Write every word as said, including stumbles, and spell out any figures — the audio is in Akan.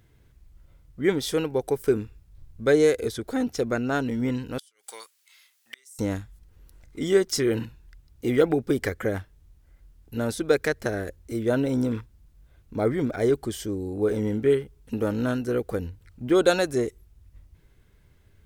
Wiemhyɛn no bɔkɔ fam bɛyɛ asukwankyɛ baanan nwin na sorokɔ duosia. Iyi ekyir no, ewia bopue kakra, na nsu bɛkata ewia no enyim ma wim ayɛ kusuu wɔ ewimber dɔnnan dze rokɔ no. Deodar no dze